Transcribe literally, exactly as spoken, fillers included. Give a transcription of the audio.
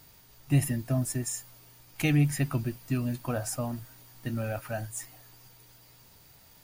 Desde entonces, Quebec se convirtió en el corazón de Nueva Francia.